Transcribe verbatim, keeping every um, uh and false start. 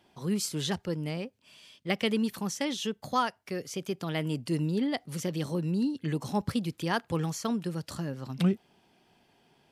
russe, japonais. L'Académie française, je crois que c'était en l'année deux mille, vous avez remis le Grand Prix du théâtre pour l'ensemble de votre œuvre. Oui.